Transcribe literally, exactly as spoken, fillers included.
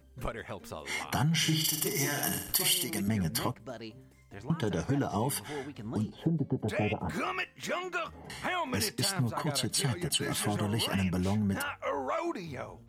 Dann schichtete er eine tüchtige Menge Trock unter der Hülle auf und zündete dasselbe an. Es ist nur kurze Zeit dazu erforderlich, einen Ballon mit